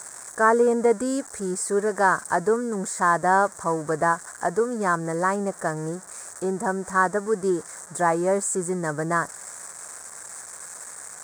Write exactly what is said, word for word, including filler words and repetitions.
ꯀꯥꯂꯦꯟꯗꯗꯤ ꯐꯤ ꯁꯨꯔꯒ ꯑꯗꯨꯝ ꯅꯨꯡꯁꯥꯗ ꯐꯧꯕꯗ ꯑꯗꯨꯝ ꯌꯥꯝꯅ ꯂꯥꯏꯅ ꯀꯪꯏ꯫ ꯏꯪꯊꯝꯊꯥꯗꯕꯨꯗꯤ ꯗ꯭ꯔꯥꯏꯌꯔ ꯁꯤꯖꯤꯟꯅꯕꯅ